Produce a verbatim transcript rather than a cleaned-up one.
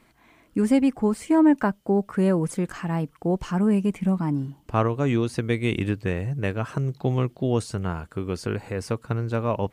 요셉이 곧 수염을 깎고 그의 옷을 갈아입고 바로에게 들어가니 바로가 요셉에게 이르되 내가 한 꿈을 꾸었으나 그것을 해석하는 자가 없